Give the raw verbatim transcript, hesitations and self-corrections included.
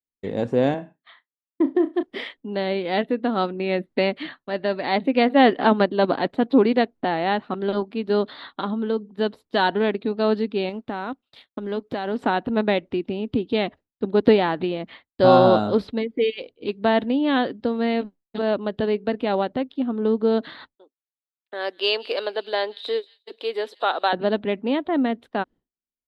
ऐसे है। नहीं, ऐसे तो हम नहीं हंसते हैं। मतलब ऐसे कैसे अ, मतलब अच्छा थोड़ी लगता है यार। हम लोग की जो हम लोग जब चारों लड़कियों का वो जो गैंग था, हम लोग चारों साथ में बैठती थी, ठीक है। तुमको तो याद ही है। तो हाँ हाँ। उसमें से एक बार नहीं यार तुम्हें, अ, मतलब एक बार क्या हुआ था कि हम लोग गेम के मतलब लंच के जस्ट बाद वाला पीरियड नहीं आता है मैथ्स का,